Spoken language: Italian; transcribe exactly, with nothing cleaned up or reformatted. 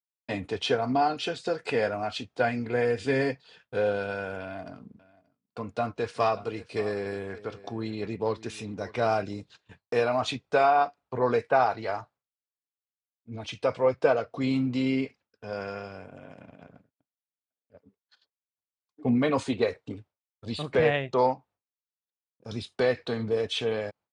Niente, c'era Manchester che era una città inglese eh, con tante con tante fabbriche, per fabbriche, cui per rivolte cui rivolte sin- sindacali. Era una città proletaria, una città proletaria, quindi eh, con meno fighetti Ok. rispetto, rispetto invece.